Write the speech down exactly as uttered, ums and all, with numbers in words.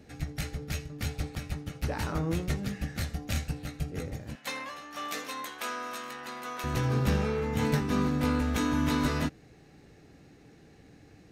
Down. Yeah.